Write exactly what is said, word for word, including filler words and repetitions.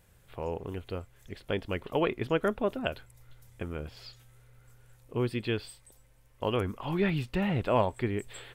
fault. I'm going to have to explain to my... Oh wait, is my grandpa dead in this? Or is he just... Oh no, him. Oh yeah, he's dead! Oh, good.